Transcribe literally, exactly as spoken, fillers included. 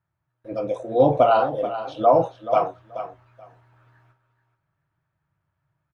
en donde jugó para, para Slough Town.